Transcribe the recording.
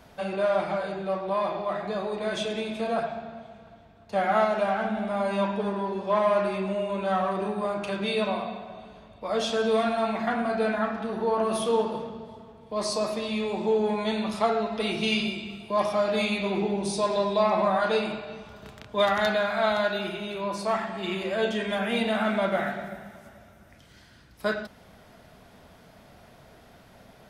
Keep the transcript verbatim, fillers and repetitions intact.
لا إله إلا الله وحده لا شريك له تعالى عما يقول الظالمون علوا كبيرا، وأشهد أن محمدًا عبده ورسوله وصفيه من خلقه وخليله صلى الله عليه وعلى آله وصحبه أجمعين، أما بعد.